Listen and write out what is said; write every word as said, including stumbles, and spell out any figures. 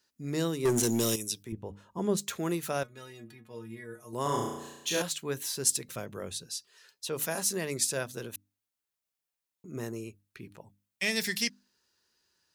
millions and millions of people, almost twenty-five million people a year alone, just with cystic fibrosis. So fascinating stuff that affects many people. And if you're keeping